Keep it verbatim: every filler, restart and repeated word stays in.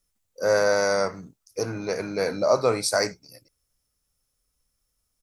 آم، اللي اللي- اللي قدر يساعدني يعني.